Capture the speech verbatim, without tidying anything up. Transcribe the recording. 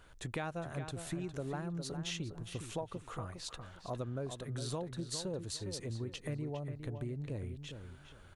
To gather and to feed the lambs and sheep of the flock of Christ are the most exalted services in which anyone can be engaged.